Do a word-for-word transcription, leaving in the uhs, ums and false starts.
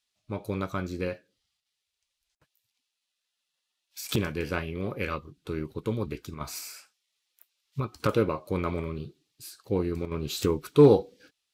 まあこんな感じで好きなデザインを選ぶということもできます。まあ例えばこんなものに、こういうものにしておくと、